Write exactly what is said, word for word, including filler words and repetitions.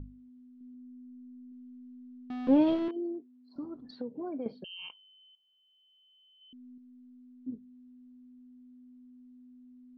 ええ、そうだ、すごいです。うん。